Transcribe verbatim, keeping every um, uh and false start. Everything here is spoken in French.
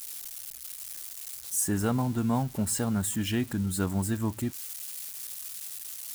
Ces amendements concernent un sujet que nous avons évoqué